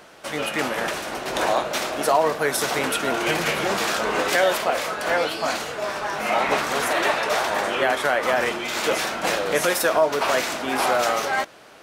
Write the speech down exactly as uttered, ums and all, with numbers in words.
Scream, scream there. Huh? These all replace the scream, scream. Careless play. Careless play. Yeah, that's right. Yeah, they, they replaced it all with like these. Uh,